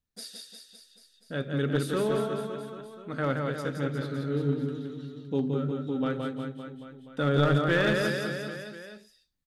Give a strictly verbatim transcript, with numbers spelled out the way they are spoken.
É a primeira pessoa. Na real, F P S é a primeira pessoa. Ou baixo. Então, ele é um F P S.